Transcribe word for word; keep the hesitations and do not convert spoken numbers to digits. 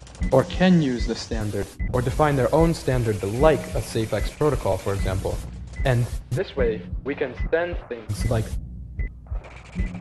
or can use the standard, or define their own standard like a SafeX protocol, for example. And this way, we can send things like